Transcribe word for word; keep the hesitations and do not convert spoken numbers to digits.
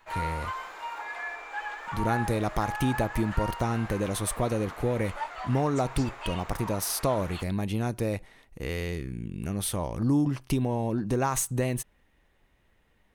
che durante la partita più importante della sua squadra del cuore molla tutto, una partita storica. Immaginate, eh, non lo so, l'ultimo, The Last Dance.